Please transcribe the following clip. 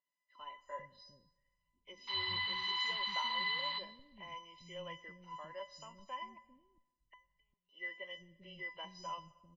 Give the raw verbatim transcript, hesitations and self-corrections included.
client first. If you if you feel valued and you feel like you're part of something, you're gonna be your best self